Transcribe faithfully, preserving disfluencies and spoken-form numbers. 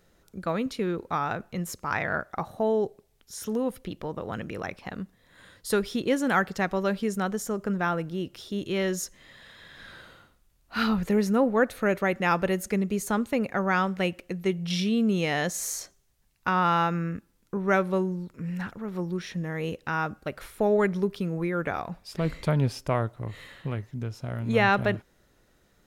going to uh, inspire a whole slew of people that want to be like him. So he is an archetype, although he's not the Silicon Valley geek. He is, oh, there is no word for it right now, but it's going to be something around like the genius, um, revol not revolutionary, uh, like forward-looking weirdo. It's like Tony Stark of like this Iron Man. Yeah, but